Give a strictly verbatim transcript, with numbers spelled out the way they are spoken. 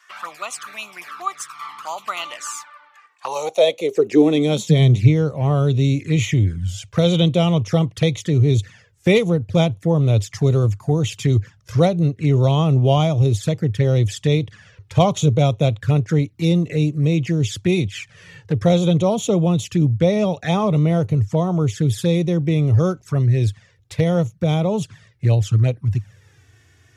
For West Wing Reports, Paul Brandis. Hello, thank you for joining us, and here are the issues. President Donald Trump takes to his favorite platform, that's Twitter, of course, to threaten Iran while his Secretary of State talks about that country in a major speech. The president also wants to bail out American farmers who say they're being hurt from his tariff battles. He also met with the